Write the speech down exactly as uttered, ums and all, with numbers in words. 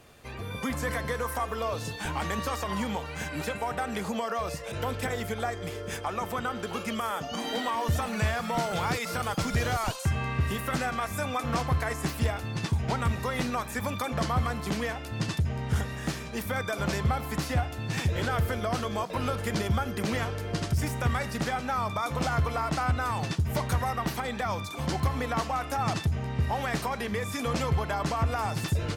We take a ghetto fabulous and enter some humor. Jump out than the humorous. Don't care if you like me. I love when I'm the boogeyman. Oh my house and Nemo. I shana kudirat. If I never sing one no I fear. When I'm going nuts, even condom man jimwea. If I don't know man fitia. And I feel on the mobile looking a man dimwea. Sister my jibia now, bagula gula now. Fuck around and find out. Who come me la what up? On my call the messy no no but I last.